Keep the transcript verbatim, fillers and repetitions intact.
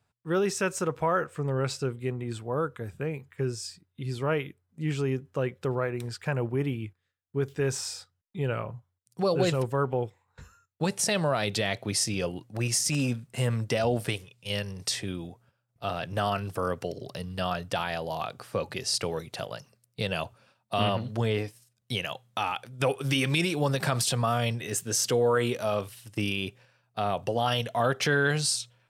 really sets it apart from the rest of Genndy's work, I think, because he's right. Usually, like, the writing is kind of witty. With this, you know, well, there's with, no verbal. With Samurai Jack, we see a we see him delving into uh, non-verbal and non-dialogue focused storytelling. You know, um, mm-hmm. with you know, uh, the the immediate one that comes to mind is the story of the uh, blind archers